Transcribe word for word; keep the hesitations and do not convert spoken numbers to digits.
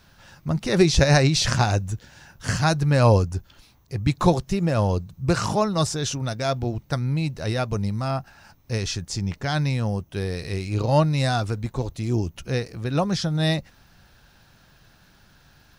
מנקביץ' היה איש חד, חד מאוד, ביקורתי מאוד. בכל נושא שהוא נגע בו, הוא תמיד היה בו נימה של ציניקניות, אירוניה וביקורתיות. ולא משנה